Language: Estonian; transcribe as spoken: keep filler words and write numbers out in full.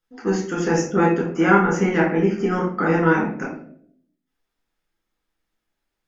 Tutvustuses toetub Diana seljaga lifti nurka ja naeratab.